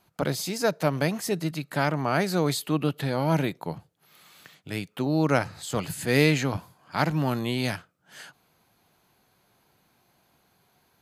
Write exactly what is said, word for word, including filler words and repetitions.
precisa também se dedicar mais ao estudo teórico. Leitura, solfejo, harmonia.